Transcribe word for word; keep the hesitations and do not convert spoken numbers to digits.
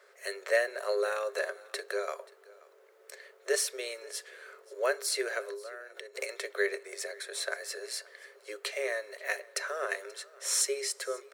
and then allow them to go. This means once you have learned and integrated these exercises, you can, at times, cease to